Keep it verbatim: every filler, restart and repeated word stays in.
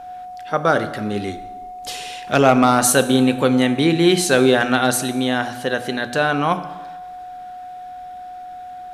Habari kamili. Alama sabini kwa mia mbili sawia na asilimia thelathini na tano